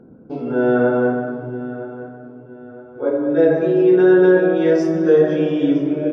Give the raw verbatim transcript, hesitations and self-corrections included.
والذين لم يستجيبوا